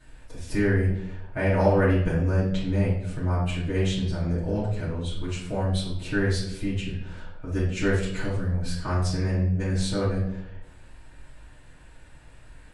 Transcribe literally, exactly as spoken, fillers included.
The theory I had already been led to make from observations on the old kettles, which form so curious a feature of the drift covering Wisconsin and Minnesota,